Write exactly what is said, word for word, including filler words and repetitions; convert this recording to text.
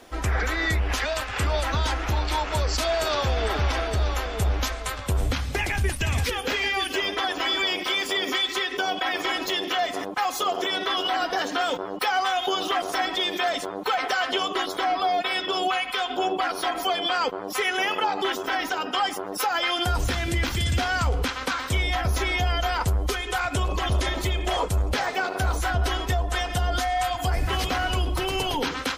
Tricampeonato do Mozão. Pega a visão. Campeão de dois mil e quinze, vinte e também vinte e três. Eu sou tri do Nordestão. Calamos você de vez. Coitadinho dos coloridos, em campo passou, foi mal. Se lembra dos três a dois, saiu na semifinal. Aqui é Ceará, cuidado com os pitbull. Pega a taça do teu pedaleu, vai tomar no cu.